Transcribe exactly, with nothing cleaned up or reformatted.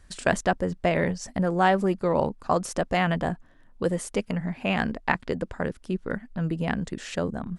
dressed up as bears, and a lively girl called Stepanida, with a stick in her hand, acted the part of keeper and began to show them.